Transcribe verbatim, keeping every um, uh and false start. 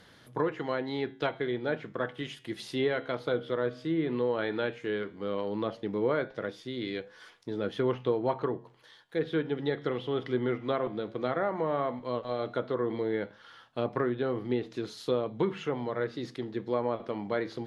Впрочем, они так или иначе практически все касаются России, ну а иначе у нас не бывает. России, не знаю, всего, что вокруг. Сегодня в некотором смысле международная панорама, которую мы проведем вместе с бывшим российским дипломатом Борисом